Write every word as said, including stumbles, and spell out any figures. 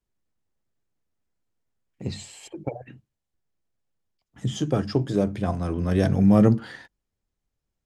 E, süper, e, süper, çok güzel planlar bunlar. Yani umarım